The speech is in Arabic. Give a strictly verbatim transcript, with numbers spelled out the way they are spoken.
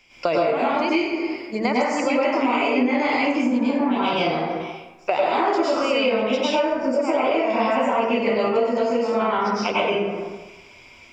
طيب انا حطيت لنفسي وقت معين ان انا انجز مهمه معينه، فانا كشخصيه مش حابه تتصل عليا فهزعل جدا لو الوقت ده خلص وانا ما عملتش حاجه.